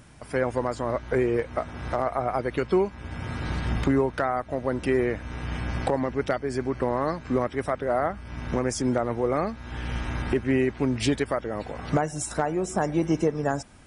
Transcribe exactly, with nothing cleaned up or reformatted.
Faire une formation et, avec eux tout pour comprendre que comment on peut taper ces boutons pour entrer Fatra, moi je suis dans le volant et puis pour nous jeter Fatra encore. Magistrat yo salue détermination.